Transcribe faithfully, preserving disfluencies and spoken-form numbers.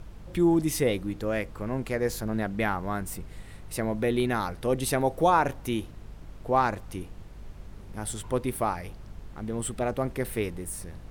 più di seguito, ecco, non che adesso non ne abbiamo, anzi siamo belli in alto. Oggi siamo quarti, quarti ah, su Spotify, abbiamo superato anche Fedez,